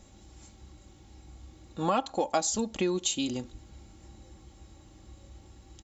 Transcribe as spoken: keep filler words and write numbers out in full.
матку осу приучили